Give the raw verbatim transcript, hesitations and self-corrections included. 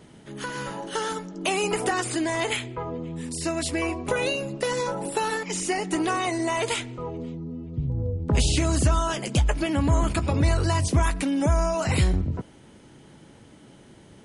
I'm in the stars tonight, so watch me bring the fire, set the night light. Shoes on, get up in the morning, cup of milk, let's rock and roll.